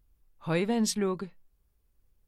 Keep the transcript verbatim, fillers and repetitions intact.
højvandslukke,